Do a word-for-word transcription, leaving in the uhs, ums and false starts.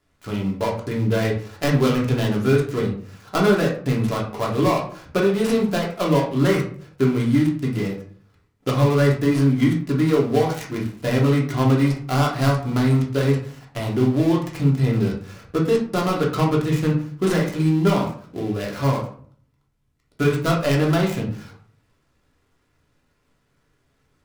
between Boxing Day and Wellington Anniversary. I know that seems like quite a lot, but it is in fact a lot less than we used to get. The holiday season used to be awash with family comedies, art house mainstays and awards contenders, but this summer the competition was actually not all that hot. First up, animation.